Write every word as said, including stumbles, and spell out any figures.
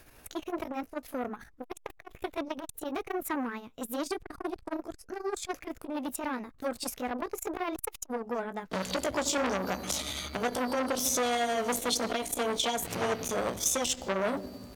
в интернет-платформах. Выставка открыта для гостей до конца мая. Здесь же проходит конкурс на лучшую открытку для ветерана. Творческие работы собирались со всего города. Открыток очень много. В этом конкурсе выставочной проекции участвуют все школы.